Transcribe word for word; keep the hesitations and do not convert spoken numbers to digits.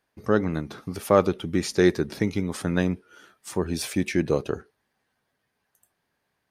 Pregnant, the father-to-be stated thinking of a name for his future daughter.